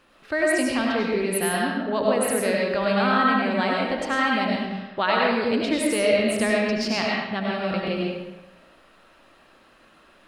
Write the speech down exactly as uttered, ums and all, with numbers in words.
first encountered Buddhism, what was sort of going on in your life at the time, and why were you interested in starting to chant Nam-myoho Renge-kyo?